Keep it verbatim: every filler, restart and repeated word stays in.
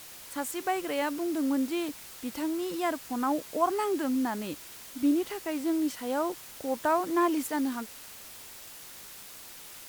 सासे बायग्राया बुंदोंमोन दि बिथांनि इयारफ'नाव अर नांदों होन्नानै, बेनि थाखाय जोंनि सायाव क'र्टआव नालिस जानो हागौ।